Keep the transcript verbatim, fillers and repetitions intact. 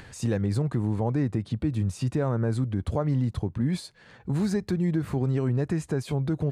Si la maison que vous vendez est équipée d'une citerne à mazout de trois mille litres au plus, vous êtes tenu de fournir une attestation de